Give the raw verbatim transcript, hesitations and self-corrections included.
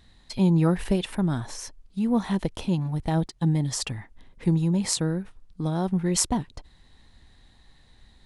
In your fate from us, you will have a king without a minister, whom you may serve, love, and respect.